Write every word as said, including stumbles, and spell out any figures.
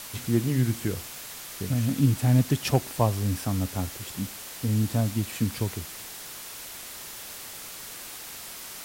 ilişkilerini yürütüyor. Yani internette çok fazla insanla tartıştım. Benim internet geçmişim çok eski.